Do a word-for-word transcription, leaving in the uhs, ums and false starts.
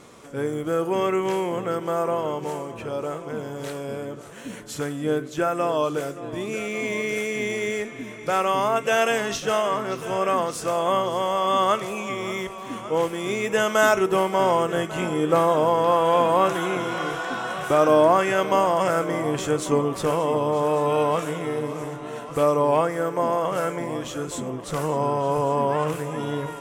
ای به قربون مرام و کرمه سید جلال الدین برادر شاه خراسانی امید مردمان گیلانی برای ما همیشه سلطانی برای ما همیشه سلطانی